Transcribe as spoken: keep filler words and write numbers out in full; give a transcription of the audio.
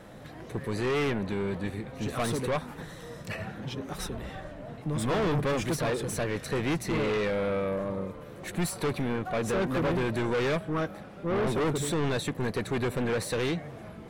proposé de, de, de faire une histoire. Je l'ai harcelé. Non, non pas, en plus, ça, ça allait très vite et euh, je sais plus, c'est toi qui me parlais d'abord de, de Wire. Ouais. Ouais, en gros, tous on a su qu'on était tous les deux fans de la série.